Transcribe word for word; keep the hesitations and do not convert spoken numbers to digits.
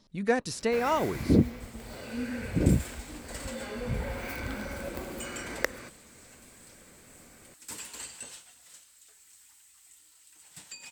You got to stay always.